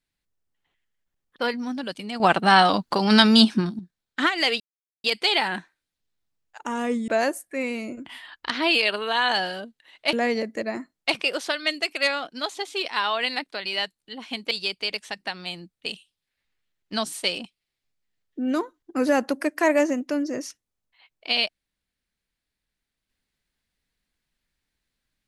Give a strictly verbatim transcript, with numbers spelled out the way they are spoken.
Todo el mundo lo tiene guardado con uno mismo. Ah, la billetera. Ay, paste. Ay, verdad. Es, La billetera. es que usualmente creo, no sé si ahora en la actualidad la gente billetera exactamente. No sé. ¿No? O sea, ¿tú qué cargas entonces? Eh,